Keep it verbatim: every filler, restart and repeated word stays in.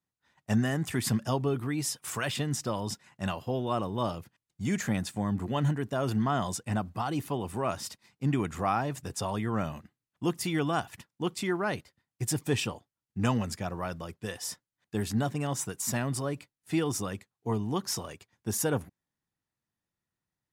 And then through some elbow grease, fresh installs, and a whole lot of love, you transformed one hundred thousand miles and a body full of rust into a drive that's all your own. Look to your left. Look to your right. It's official. No one's got a ride like this. There's nothing else that sounds like, feels like, or looks like the set of